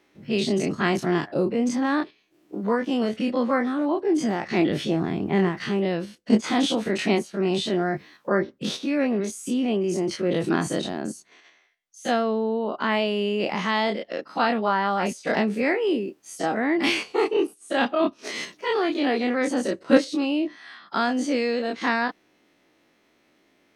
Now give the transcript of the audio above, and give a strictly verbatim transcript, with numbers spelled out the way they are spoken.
patients and clients who are not open to that, working with people who are not open to that kind of healing and that kind of potential for transformation or or hearing, receiving these intuitive messages. So I had quite a while. I st- I'm very stubborn. So kind of like, you know, the universe has to push me onto the path